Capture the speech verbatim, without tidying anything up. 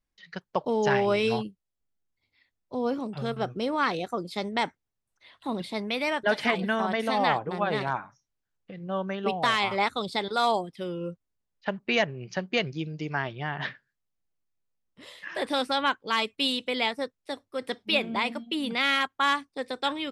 ฉันก็ตกโอ้ใจยเนาะโอ้ยของเธอแบบเออไม่ไหวอะของฉันแบบของฉันไม่ได้แบบแล้วเทรนจะขายเนอร์ไม่หล่อคอร์สขนาดนั้นน่ะด้วยอ่ะเทรนเนอร์ไม่หล่อวิตายอ่ะแล้วของฉันโลเธอฉันเปลี่ยนฉันเปลี่ยนยิมดีไหมอ่ะแต่เธอสมัครรายปีไปแล้วเธอจะก็จะเปอืลี่ยนได้ก็ปีหน้ามปะเธอจะต้องอยู่